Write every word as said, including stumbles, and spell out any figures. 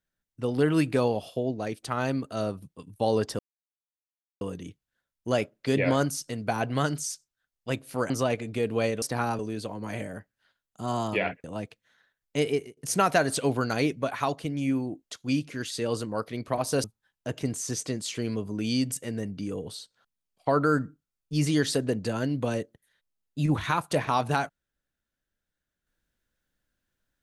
they'll literally go a whole lifetime of volatility, like good yeah. months and bad months. Like for instance, like a good way to have to lose all my hair. Um, yeah. Like it, it, it's not that it's overnight, but how can you tweak your sales and marketing process, a consistent stream of leads and then deals? Harder, easier said than done, but you have to have that